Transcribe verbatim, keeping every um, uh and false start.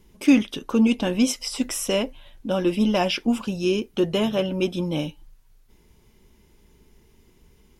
Le culte connut un vif succès dans le village ouvrier de Deir el-Médineh.